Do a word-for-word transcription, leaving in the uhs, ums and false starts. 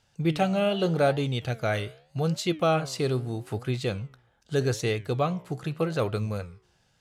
बिथाङा लोंग्रा दैनि थाखाय मन्चिप्पा चेरुवु फुख्रिजों लोगोसे गोबां फुख्रिफोर जावदोंमोन।